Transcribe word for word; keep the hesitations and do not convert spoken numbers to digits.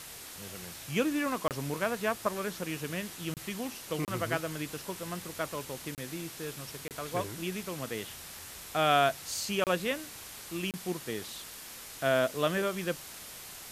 A més a més. Jo li diré una cosa, amb Morgades ja parlaré seriosament i amb Fígols, que alguna uh-huh. vegada m'ha dit, escolta, m'han trucat el que me dices, no sé què, tal qual, sí. li he dit el mateix. Uh, si a la gent li importés uh, la meva vida